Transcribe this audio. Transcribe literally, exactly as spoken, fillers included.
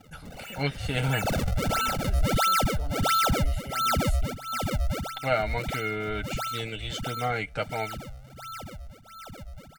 Ok, ouais. Ouais, à moins que tu deviennes riche demain et que t'as pas envie.